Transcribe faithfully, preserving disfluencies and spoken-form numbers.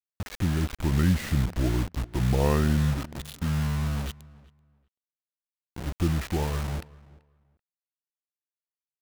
The explanation for it that the mind sees the finish line